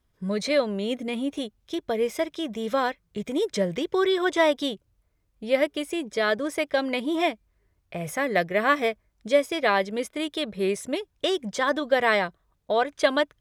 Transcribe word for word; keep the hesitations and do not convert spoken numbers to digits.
मुझे उम्मीद नहीं थी कि परिसर की दीवार इतनी जल्दी पूरी हो जाएगी। यह किसी जादू से कम नहीं है! ऐसा लग रहा है जैसे राजमिस्त्री के भेस में एक जादूगर आया और चमत्कार